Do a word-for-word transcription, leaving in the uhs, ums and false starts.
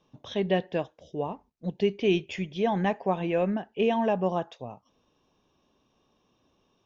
Prédateurs-proies ont été étudiés en aquarium et en laboratoire.